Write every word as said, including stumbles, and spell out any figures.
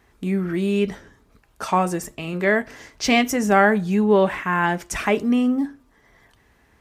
you read causes anger, chances are you will have tightening